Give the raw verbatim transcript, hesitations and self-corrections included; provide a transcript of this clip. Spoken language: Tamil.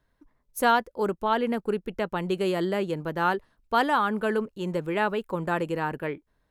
சாத் ஒரு பாலின குறிப்பிட்ட பண்டிகை அல்ல என்பதால், பல ஆண்களும் இந்த விழாவைக் கொண்டாடுகிறார்கள்.